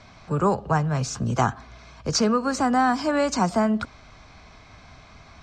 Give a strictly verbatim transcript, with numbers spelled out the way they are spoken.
으로 완화했습니다. 재무부 산하 해외 자산